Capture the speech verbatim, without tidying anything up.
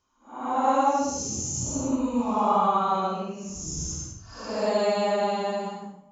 Османская.